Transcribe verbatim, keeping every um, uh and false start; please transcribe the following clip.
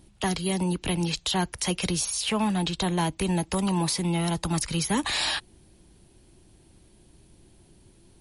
tarian'ny Premier ministra Tsay Christian nandritra ny lahateny nataony Monseigneur Thomas Grisa